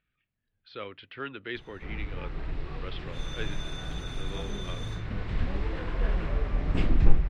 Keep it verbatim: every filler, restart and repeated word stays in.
So to turn the baseboard heating on in the restaurant, I did the little, uh,